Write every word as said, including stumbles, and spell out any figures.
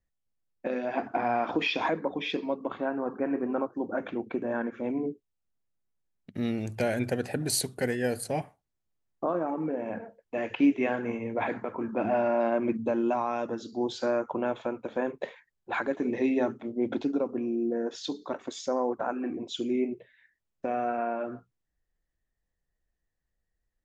آه، ه- هخش احب اخش المطبخ يعني، واتجنب ان انا اطلب اكل وكده يعني، فاهمني. مم، انت انت بتحب السكريات صح؟ اه يا عم، ده اكيد يعني، بحب اكل بقى مدلعه، بسبوسه، كنافه، انت فاهم. الحاجات اللي هي ب- بتضرب السكر في السماء وتعلي الانسولين. ف